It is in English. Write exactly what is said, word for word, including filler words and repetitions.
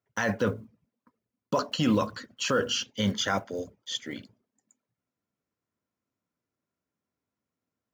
at the Buccleuch Church in Chapel Street.